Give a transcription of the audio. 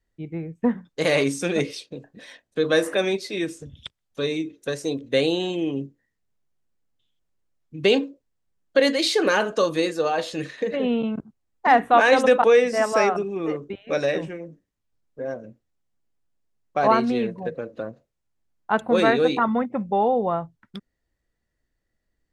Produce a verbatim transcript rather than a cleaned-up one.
Isso. É, isso mesmo. Foi basicamente isso. Foi, foi assim, bem, bem predestinado, talvez, eu acho, né? Sim. É, só Mas pelo fato depois de sair dela ter do visto. colégio, já Ô, parei de amigo, frequentar. a Oi, conversa tá oi. muito boa,